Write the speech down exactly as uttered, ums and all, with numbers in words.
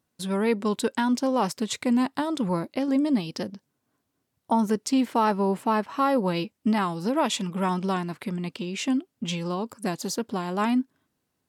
were able to enter Lastochkina and were eliminated. On the T five oh five highway, now the Russian ground line of communication, G-Log, that's a supply line,